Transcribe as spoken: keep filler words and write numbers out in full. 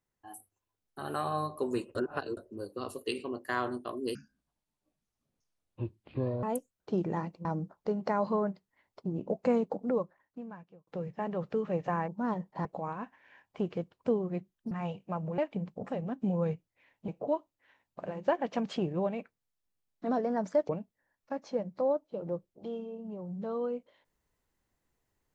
À, nó, nó công việc ở lại mà cơ hội phát triển không là cao nên cậu nghĩ Đấy, thì là làm tên cao hơn thì ok cũng được, nhưng mà kiểu thời gian đầu tư phải dài mà dài quá thì cái từ cái này mà muốn ép thì cũng phải mất mười cái quốc, gọi là rất là chăm chỉ luôn ấy. Nếu mà lên làm sếp muốn phát triển tốt, kiểu được đi nhiều nơi